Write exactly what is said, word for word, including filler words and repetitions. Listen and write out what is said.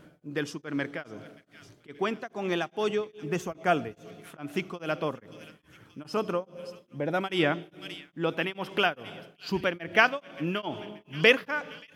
del supermercado, que cuenta con el apoyo de su alcalde, Francisco de la Torre. Nosotros, ¿verdad, María?, lo tenemos claro. Supermercado, no. Verja,